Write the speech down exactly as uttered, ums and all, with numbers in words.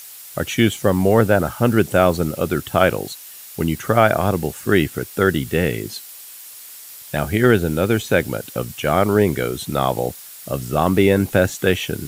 or choose from more than one hundred thousand other titles when you try Audible free for thirty days. Now here is another segment of John Ringo's novel of Zombie Infestation